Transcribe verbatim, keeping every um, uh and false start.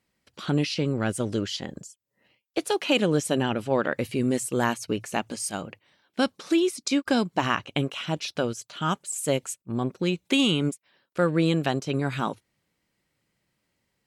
punishing resolutions. It's okay to listen out of order if you missed last week's episode, but please do go back and catch those top six monthly themes for reinventing your health.